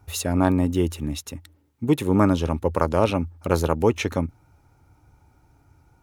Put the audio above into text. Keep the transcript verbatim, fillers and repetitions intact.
профессиональной деятельности. Будь вы менеджером по продажам, разработчиком